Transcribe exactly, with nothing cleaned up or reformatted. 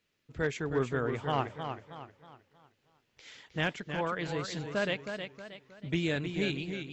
pressure were very high. Natricor is a synthetic B N P